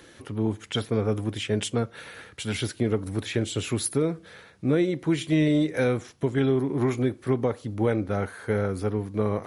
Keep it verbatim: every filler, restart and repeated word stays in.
To były wczesne lata dwutysięczne, przede wszystkim rok dwa tysiące szósty. No i później po wielu różnych próbach i błędach, zarówno